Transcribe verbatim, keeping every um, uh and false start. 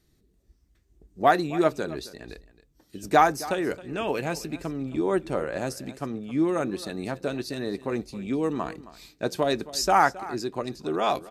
Why do you have to understand it? It's God's Torah. No, it has to become your Torah. It has to become your understanding. You have to understand it according to your mind. That's why the Psak is according to the Rav.